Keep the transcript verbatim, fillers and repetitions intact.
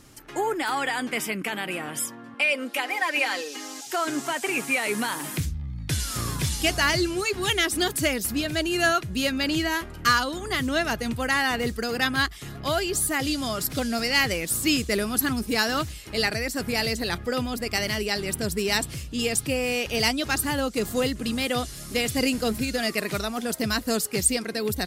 Una hora antes en Canarias. En Cadena Dial, con Patricia Aimar. ¿Qué tal? Muy buenas noches. Bienvenido, bienvenida a una nueva temporada del programa. Hoy salimos con novedades. Sí, te lo hemos anunciado en las redes sociales, en las promos de Cadena Dial de estos días. Y es que el año pasado, que fue el primero de este rinconcito en el que recordamos los temazos que siempre te gusta